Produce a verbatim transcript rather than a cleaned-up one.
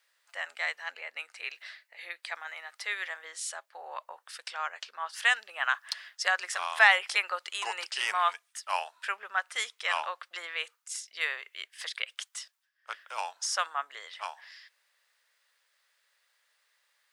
den guidehandledning till hur kan man i naturen visa på och förklara klimatförändringarna. Så jag hade liksom ja. verkligen gått in gått i klimatproblematiken ja. och blivit ju förskräckt. Ja. Som man blir. Ja.